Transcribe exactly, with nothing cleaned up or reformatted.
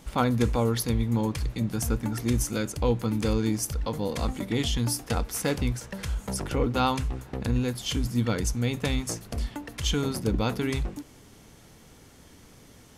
Find the power saving mode in the settings list. Let's open the list of all applications, tap settings, scroll down and let's choose device maintenance, choose the battery,